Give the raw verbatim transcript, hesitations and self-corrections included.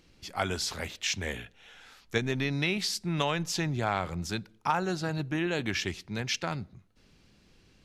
Alles recht schnell. Denn in den nächsten neunzehn Jahren sind alle seine Bildergeschichten entstanden.